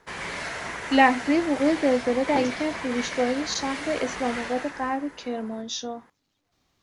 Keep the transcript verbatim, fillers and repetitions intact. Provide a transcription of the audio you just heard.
لحظه وقوع زلزله در یکی‌از فروشگاه‌های شهر اسلام‌آباد غرب کرمانشاه